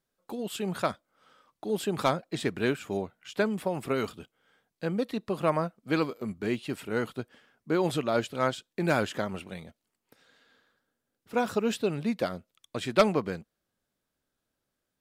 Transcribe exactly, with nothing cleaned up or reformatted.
Kol Simcha. Kol Simcha is Hebreeuws voor stem van vreugde. En met dit programma willen we een beetje vreugde bij onze luisteraars in de huiskamers brengen. Vraag gerust een lied aan als je dankbaar bent.